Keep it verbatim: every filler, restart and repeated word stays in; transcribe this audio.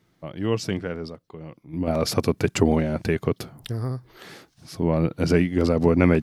a Your Sinclairhez, akkor választhatott egy csomó játékot. Aha. Szóval ez igazából nem egy